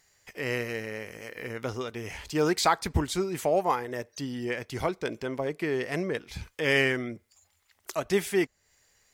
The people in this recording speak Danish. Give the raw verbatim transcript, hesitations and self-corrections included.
Øh, hvad hedder det? De havde ikke sagt til politiet i forvejen, at de, at de holdt den. Den var ikke øh, anmeldt. Øh, og det fik